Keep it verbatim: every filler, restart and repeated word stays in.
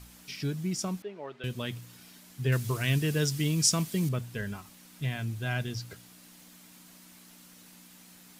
should be something, or they're like they're branded as being something, but they're not, and that is